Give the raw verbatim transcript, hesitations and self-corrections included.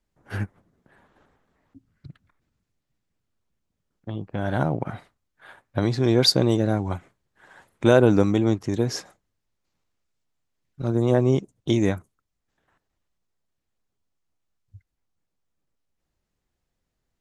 Nicaragua. La Miss Universo de Nicaragua. Claro, el dos mil veintitrés. No tenía ni idea.